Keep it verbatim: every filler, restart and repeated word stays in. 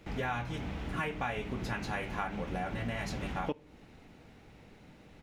ยาที่ให้ไปคุณชาญชัยทานหมดแล้วแน่ๆใช่ไหมครับ